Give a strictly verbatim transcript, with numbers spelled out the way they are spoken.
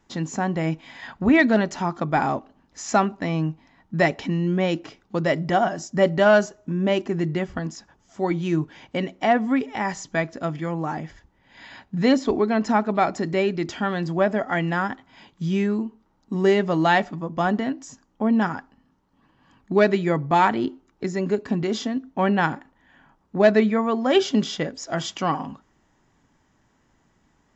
Sunday, we are going to talk about something that can make, well, that does, that does make the difference for you in every aspect of your life. This, what we're going to talk about today, determines whether or not you live a life of abundance or not, whether your body is in good condition or not, whether your relationships are strong,